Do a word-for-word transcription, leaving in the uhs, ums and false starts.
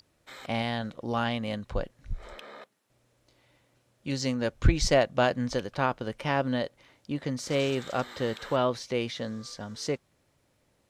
and line input. Using the preset buttons at the top of the cabinet, you can save up to twelve stations, um, six